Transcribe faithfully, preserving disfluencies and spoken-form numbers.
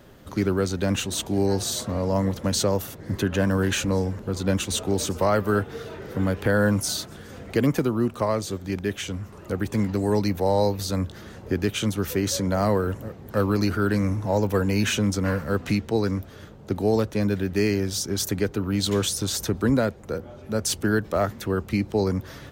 The residential schools, uh, along with myself, intergenerational residential school survivor from my parents, getting to the root cause of the addiction. Everything, the world evolves, and the addictions we're facing now are, are really hurting all of our nations and our, our people. And the goal at the end of the day is is to get the resources to bring that, that, that spirit back to our people and